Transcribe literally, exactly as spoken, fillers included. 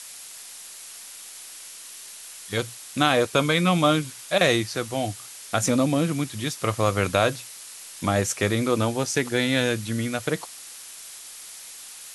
Eu, não, eu também não manjo. É, isso é bom. Assim, eu não manjo muito disso, pra falar a verdade. Mas querendo ou não, você ganha de mim na frequência.